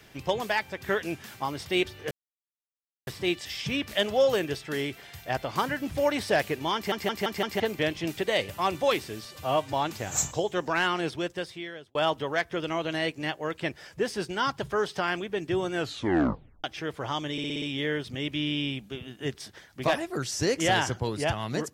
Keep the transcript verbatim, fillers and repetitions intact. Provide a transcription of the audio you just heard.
And pulling back the curtain on the state's, the state's sheep and wool industry at the one hundred forty-second Montana Convention today on Voices of Montana. Colter Brown is with us here as well, director of the Northern Ag Network. And this is not the first time we've been doing this. Not sure for how many years, maybe it's we got, five or six, yeah, I suppose, yeah, Tom. It's